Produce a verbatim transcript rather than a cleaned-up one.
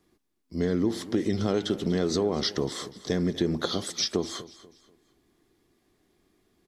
Mehr Luft beinhaltet mehr Sauerstoff, der mit dem Kraftstoff